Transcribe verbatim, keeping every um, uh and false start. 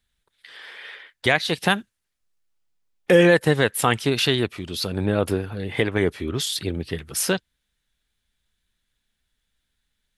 Gerçekten evet, evet, sanki şey yapıyoruz, hani ne adı, Hani helva yapıyoruz, irmik helvası.